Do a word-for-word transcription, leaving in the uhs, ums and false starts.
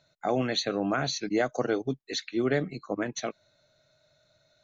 A un ésser humà se li ha ocorregut escriure'm i comença el conte.